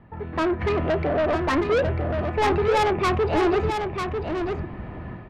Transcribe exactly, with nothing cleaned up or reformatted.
Thumbprint looked a little funky, so I took it out of the package and I just out of the package and I just